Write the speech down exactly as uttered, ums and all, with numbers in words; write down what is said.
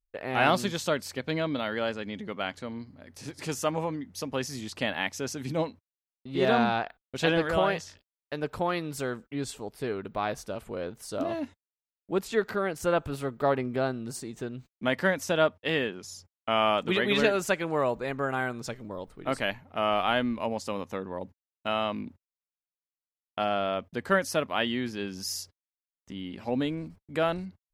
And I honestly just started skipping them, and I realized I need to go back to them because some of them, some places you just can't access if you don't. Yeah, them, which and I didn't realize. Coin, and the coins are useful too to buy stuff with. So, eh. What's your current setup as regarding guns, Ethan? My current setup is uh the we, regular... we just have the second world. Amber and I are in the second world. We just... Okay, uh, I'm almost done with the third world. Um, uh, the current setup I use is the homing gun.